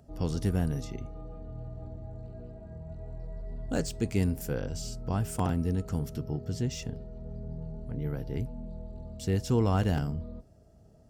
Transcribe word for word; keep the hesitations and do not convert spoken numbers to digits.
positive energy. Let's begin first by finding a comfortable position. When you're ready, sit or lie down